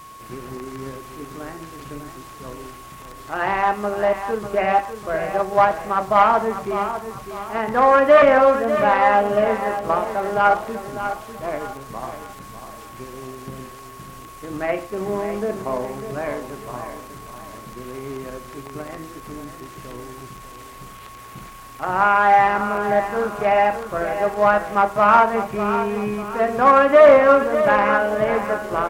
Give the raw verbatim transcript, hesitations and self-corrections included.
I am a little shepherd, I've watched my father's sheep, and o'er the hills and valleys a flock of love to sleep. There's a bar to make the wounded whole. There's a bar to cleanse the wounded soul. I am a little shepherd, I've watched my father's sheep, and o'er the hills and valleys a flock